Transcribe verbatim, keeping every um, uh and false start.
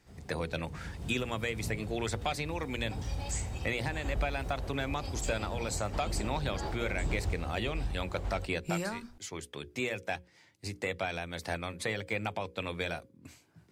Sitten hoitanut Ilmaveivistäkin kuuluisa Pasi Nurminen. Eli hänen epäillään tarttuneen matkustajana ollessaan taksin ohjauspyörään kesken ajon, jonka takia taksi ja. suistui tieltä. Ja sitten epäillään myös, että hän on sen jälkeen napauttanut vielä